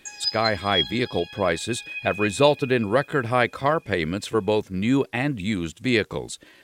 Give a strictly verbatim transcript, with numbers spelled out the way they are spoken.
Sky-high vehicle prices have resulted in record-high car payments for both new and used vehicles.